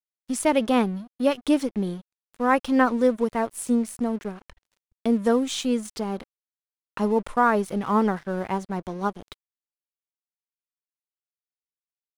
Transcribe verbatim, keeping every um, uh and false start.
He said again, "Yet give it me, for I cannot live without seeing Snowdrop, and though she is dead, I will prize and honor her as my beloved."